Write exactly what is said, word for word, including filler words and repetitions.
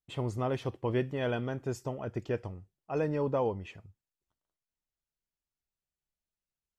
się znaleźć odpowiednie elementy z tą etykietą, ale nie udało mi się.